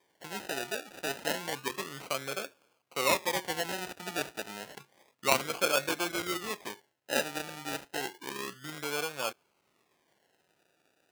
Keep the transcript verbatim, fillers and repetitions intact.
Bunun sebebi sosyal medyada insanlara kolay para kazanmak gibi göstermesi. Yani mesela dede diyor ki, eğer benim diyor işte bin dolarım var,